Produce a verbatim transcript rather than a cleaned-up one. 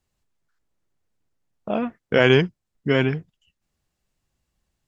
Ah, gané, gané.